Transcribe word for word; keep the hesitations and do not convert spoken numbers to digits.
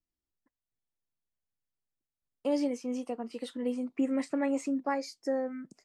Imagina, sinusite é quando ficas com o nariz entupido, mas também assim debaixo de,